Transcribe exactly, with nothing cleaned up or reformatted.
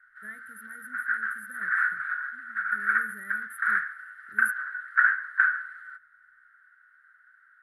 marcas mais influentes da época. Uhum. Então eles eram, tipo, os